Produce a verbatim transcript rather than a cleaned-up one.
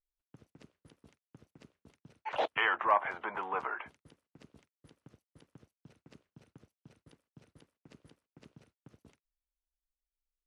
Airdrop has been delivered.